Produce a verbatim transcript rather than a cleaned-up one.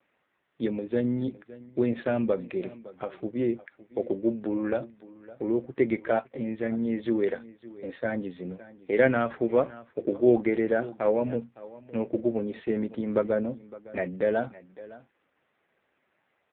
ye muzannyi w'ensambagere afubye okugubbulula olw'okutegeka enzannyo eziwera ensangi zino era n'afuba okugwogerera awamu n'okugubunyisa emitimbagano naddala